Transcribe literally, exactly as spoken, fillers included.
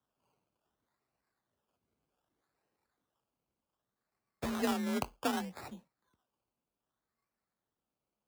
Пьяные танцы.